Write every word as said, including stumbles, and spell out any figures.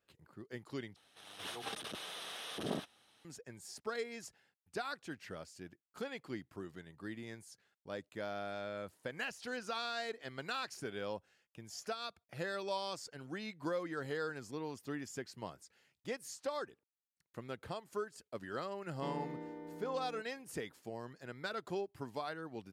including and sprays, doctor-trusted, clinically proven ingredients like uh, finasteride and minoxidil can stop hair loss and regrow your hair in as little as three to six months. Get started from the comfort of your own home. Fill out an intake form, and a medical provider will